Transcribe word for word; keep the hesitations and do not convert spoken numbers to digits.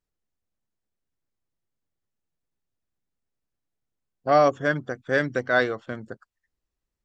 اه، فهمتك فهمتك، ايوه فهمتك.